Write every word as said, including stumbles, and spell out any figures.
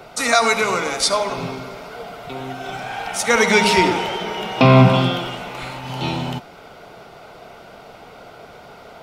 See how we're doing this. Hold on. It's got a good key.